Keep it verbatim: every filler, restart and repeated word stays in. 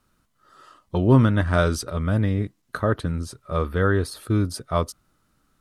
A woman has a many cartons of various foods outside.